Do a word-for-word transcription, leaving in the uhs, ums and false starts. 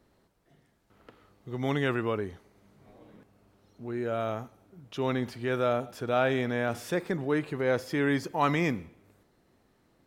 Good morning, everybody. We are joining together today in our second week of our series, I'm In.